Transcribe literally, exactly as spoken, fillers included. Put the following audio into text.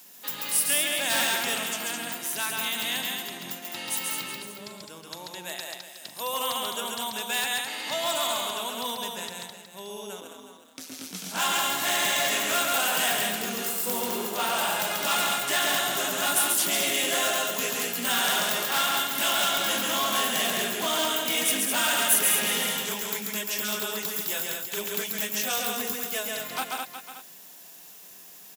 Trouble with ya, don't bring me trouble with ya.